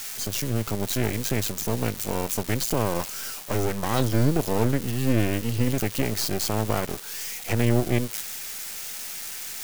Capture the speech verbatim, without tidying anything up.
sandsynligheden kommer til at indtage som formand for, for Venstre, og, og jo en meget ledende rolle i, i hele regeringssamarbejdet. Han er jo en